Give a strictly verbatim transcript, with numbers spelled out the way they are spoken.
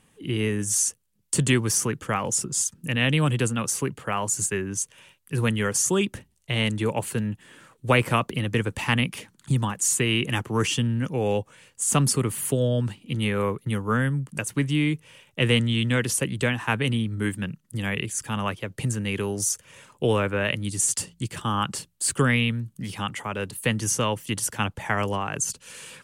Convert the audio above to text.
is to do with sleep paralysis. And anyone who doesn't know what sleep paralysis is, is when you're asleep and you often wake up in a bit of a panic. You might see an apparition or some sort of form in your in your room that's with you, and then you notice that you don't have any movement. You know, it's kind of like you have pins and needles all over, and you just you can't scream, you can't try to defend yourself. You're just kind of paralyzed,